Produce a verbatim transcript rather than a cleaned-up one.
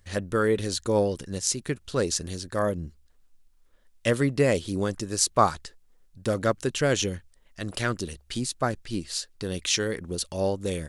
had buried his gold in a secret place in his garden. Every day he went to this spot, dug up the treasure, and counted it piece by piece to make sure it was all there.